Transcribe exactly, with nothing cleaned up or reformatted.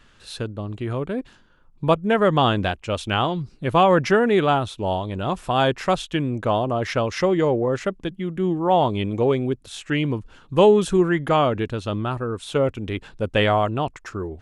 said Don Quixote. "But never mind that just now. If our journey lasts long enough, I trust in God I shall show your worship that you do wrong in going with the stream of those who regard it as a matter of certainty that they are not true.